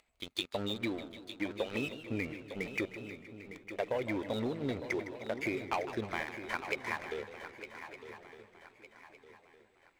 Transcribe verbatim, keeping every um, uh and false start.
จริงๆตรงนี้อยู่อยู่ตรงนี้หนึ่งหนึ่งจุดแล้วก็อยู่ตรงนู้นหนึ่งจุดก็คือเอาขึ้นมาทำเป็นทางเดิน